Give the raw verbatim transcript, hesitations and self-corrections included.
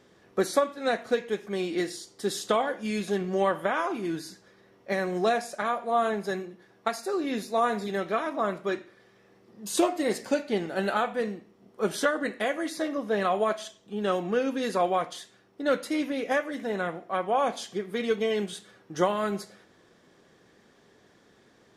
But something that clicked with me is to start using more values and less outlines. And I still use lines, you know, guidelines, but something is clicking. And I've been observing every single thing. I'll watch, you know, movies, I'll watch, you know, T V, everything I, I watch, video games, drawings.